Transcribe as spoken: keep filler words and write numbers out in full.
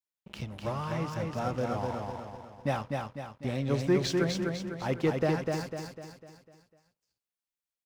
can rise above it all. Now, now, now, Daniel's the extreme. I get that.